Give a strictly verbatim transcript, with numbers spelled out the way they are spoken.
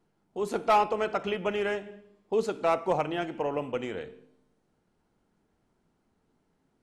हो सकता है हाथों में तकलीफ बनी रहे, हो सकता है आपको हर्निया की प्रॉब्लम बनी रहे।